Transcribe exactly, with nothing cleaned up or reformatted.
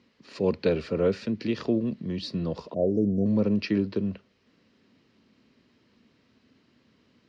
Vor der Veröffentlichung müssen noch alle Nummernschilder